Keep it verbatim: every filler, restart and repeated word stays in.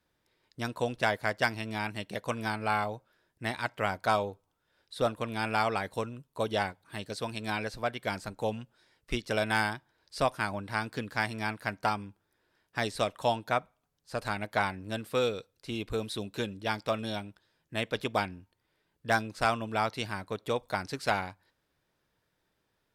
ยังคงจ่ายค่าจ้างแรงงานให้แก่คนงานลาวในอัตราเก่าส่วนคนงานลาวหลายคนก็อยากให้กระทรวงแรงงานและสวัสดิการสังคมพิจารณาซอกหาหนทางขึ้นค่าแรงงานขั้นต่ำให้สอดคล้องกับสถานการณ์เงินเฟ้อที่เพิ่มสูงขึ้นอย่างต่อเนื่องในปัจจุบันดังชาวนมลาวที่หาก็จบการศึกษา